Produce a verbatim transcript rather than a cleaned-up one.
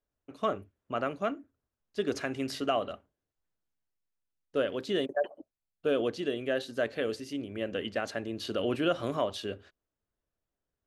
宽，马当宽这个餐厅吃到的。对，我记得应该，对，我记得应该是在 K L C C 里面的一家餐厅吃的，我觉得很好吃。